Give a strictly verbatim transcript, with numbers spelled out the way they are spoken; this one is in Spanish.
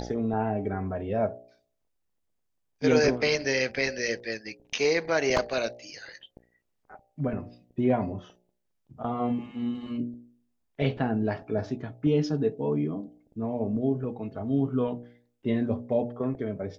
hace una gran variedad. Y Pero eso, depende, depende, depende. ¿Qué es variedad para ti? A ver. bueno, digamos, am, están las clásicas piezas de pollo, ¿no? Muslo contra muslo, tienen los popcorn que me parece